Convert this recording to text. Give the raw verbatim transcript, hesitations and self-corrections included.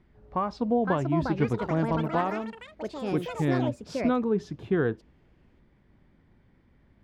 Possible, Possible by usage by of a clamp, clamp on the bottom, bottom which can, which can snugly secure, snugly secure it.